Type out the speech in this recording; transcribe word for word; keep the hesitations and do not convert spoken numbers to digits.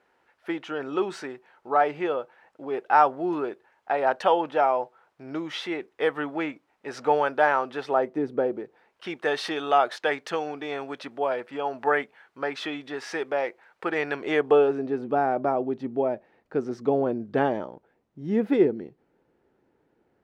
featuring Lucy right here with I Would. Hey, I told y'all, new shit every week is going down just like this, baby. Keep that shit locked. Stay tuned in with your boy. If you're on break, make sure you just sit back, put in them earbuds, and just vibe out with your boy, because it's going down. You feel me?